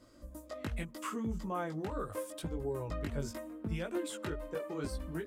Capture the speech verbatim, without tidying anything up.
and prove my worth to the world, because the other script that was written